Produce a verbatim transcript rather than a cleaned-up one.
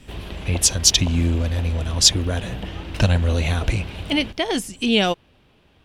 made sense to you and anyone else who read it, then I'm really happy. And it does, you know,